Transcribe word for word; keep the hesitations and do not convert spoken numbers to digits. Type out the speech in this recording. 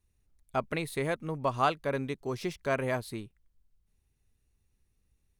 ਆਪਣੀ ਸਿਹਤ ਨੂੰ ਬਹਾਲ ਕਰਨ ਦੀ ਕੋਸ਼ਿਸ਼ ਕਰ ਰਿਹਾ ਸੀ।